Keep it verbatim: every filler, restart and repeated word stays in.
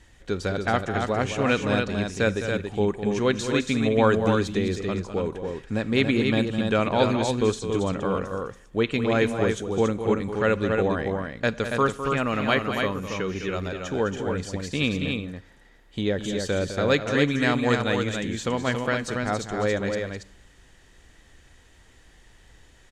That after, after his last show in Atlanta, he said that he, quote, enjoyed sleeping more these days, unquote, and that maybe it meant he'd done all he was supposed to do on Earth. Waking life was, quote unquote, incredibly boring. At the first Piano and a Microphone show he did on that tour in twenty sixteen, he actually said, I like dreaming now more than I used to. Some of my friends have passed away, and I